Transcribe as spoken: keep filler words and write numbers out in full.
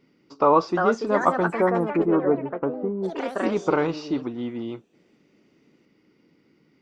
стала свидетелем окончания периода деспотии и репрессий в Ливии.